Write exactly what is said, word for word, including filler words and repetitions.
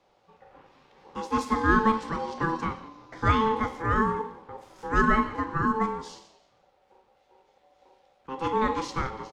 Is this the moment when he's going to claim the throne, throw out the Romans? He didn't understand.